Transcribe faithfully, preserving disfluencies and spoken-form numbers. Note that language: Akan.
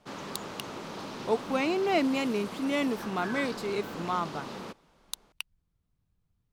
Okuayin no amia nantwi no anufo ma Merekye afi mu aba.